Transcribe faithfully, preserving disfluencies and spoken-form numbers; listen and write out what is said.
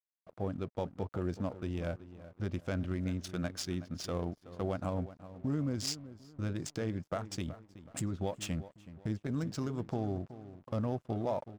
point that Bob Booker is not the uh, the defender he needs for next season, so so I went home. Rumours that it's David Batty he was watching. He's been linked to Liverpool an awful lot